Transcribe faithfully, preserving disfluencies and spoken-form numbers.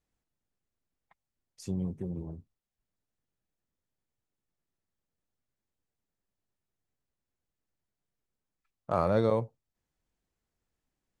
Sim, entendi. Ah, legal.